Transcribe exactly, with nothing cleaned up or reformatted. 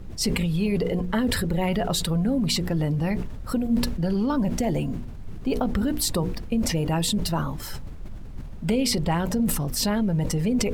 Ze creëerde een uitgebreide astronomische kalender, genoemd de Lange Telling, die abrupt stopt in tweeduizend twaalf. Deze datum valt samen met de winter